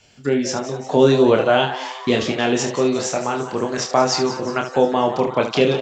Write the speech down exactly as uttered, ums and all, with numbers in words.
revisando un código, ¿verdad? Y al final ese código está malo por un espacio, por una coma o por cualquier